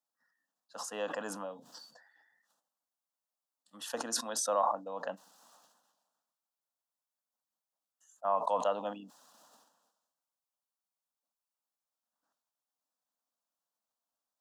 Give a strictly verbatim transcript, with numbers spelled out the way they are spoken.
شخصيه كاريزما و... مش فاكر اسمه ايه الصراحه اللي هو كان اه القوه بتاعته جميل.